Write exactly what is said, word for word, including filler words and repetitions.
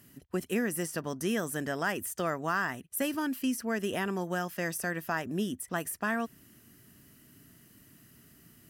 With irresistible deals and delights store-wide, save on feast-worthy animal welfare certified meats like Spiral